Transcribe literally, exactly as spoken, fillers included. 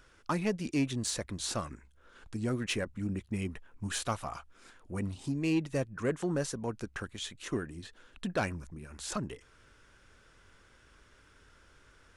I had the agent's second son, the younger chap you nicknamed Mustafa, when he made that dreadful mess about the Turkish securities, to dine with me on Sunday.